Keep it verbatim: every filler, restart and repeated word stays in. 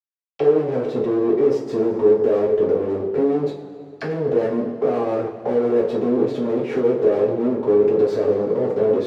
All you have to do is to go back to the main page, and then uh, all you have to do is to make sure that you go to the setting of the